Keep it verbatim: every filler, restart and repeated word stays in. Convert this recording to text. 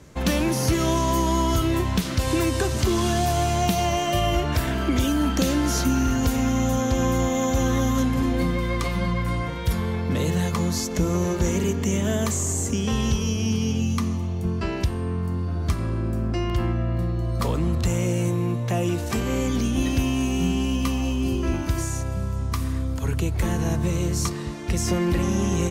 Verte así, contenta y feliz, porque cada vez que sonríes